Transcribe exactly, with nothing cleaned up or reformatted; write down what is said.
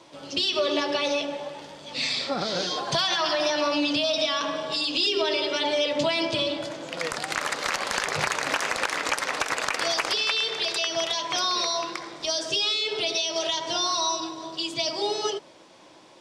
Vivo en la calle. Todos me llaman Mireia y vivo en el barrio del Puente. Yo siempre llevo razón, yo siempre llevo razón y según